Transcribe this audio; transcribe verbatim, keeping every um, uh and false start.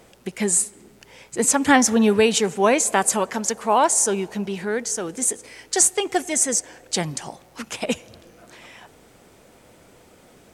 Because and sometimes when you raise your voice, that's how it comes across, so you can be heard. So this is, just think of this as gentle, okay?